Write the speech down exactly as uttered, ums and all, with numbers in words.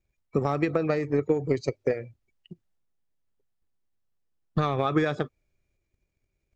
तो वहां भी अपन भाई तेरे को भेज सकते हैं। हाँ वहां भी जा सकते।